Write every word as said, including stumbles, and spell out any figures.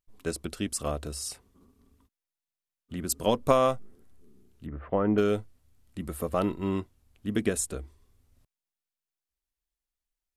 des Betriebsrates. Liebes Brautpaar, liebe Freunde, liebe Verwandten, liebe Gäste.